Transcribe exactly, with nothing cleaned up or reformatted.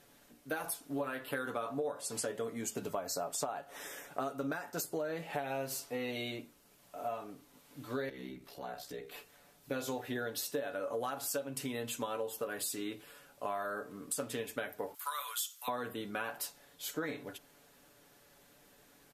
That's what I cared about more, since I don't use the device outside. Uh, the matte display has a um, gray plastic bezel here instead. A, a lot of seventeen inch models that I see are seventeen inch MacBook Pros are the matte screen, which